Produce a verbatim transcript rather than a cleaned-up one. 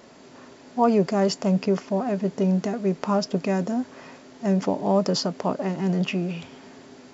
All you guys, thank you for everything that we passed together and for all the support and energy.